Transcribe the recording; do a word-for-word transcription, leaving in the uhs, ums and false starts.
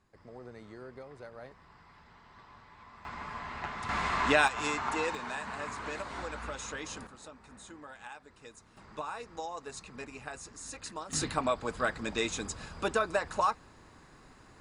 Like more than a year ago, is that right? Yeah, it did, and that has been a point of frustration for some consumer advocates. By law, this committee has six months to come up with recommendations. But Doug, that clock